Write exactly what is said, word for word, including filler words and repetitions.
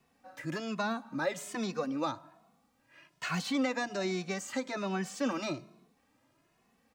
들은 바 말씀이거니와 다시 내가 너희에게 새 계명을 쓰노니